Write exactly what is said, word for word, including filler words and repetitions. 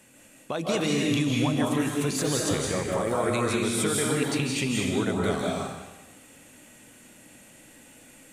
By giving, you wonderfully facilitate our priorities of assertively teaching the Word of God.